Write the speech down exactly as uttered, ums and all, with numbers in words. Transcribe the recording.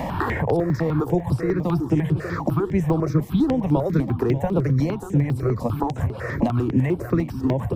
Und äh, wir fokussieren uns natürlich auf etwas, wo wir schon vierhundert Mal darüber geredet haben, aber jetzt wird es wirklich Fakt. Nämlich Netflix macht